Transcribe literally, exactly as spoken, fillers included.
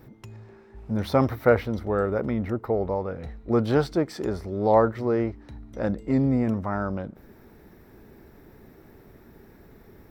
And there's some professions where that means you're cold all day. Logistics is largely an in the environment